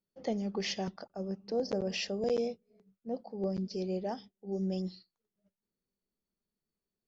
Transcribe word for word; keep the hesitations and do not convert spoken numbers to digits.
gufatanya gushaka abatoza bashoboye no kubongerera ubumenyi